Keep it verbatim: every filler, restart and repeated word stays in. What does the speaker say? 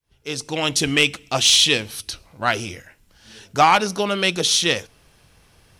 is going to make a shift right here. God is going to make a shift.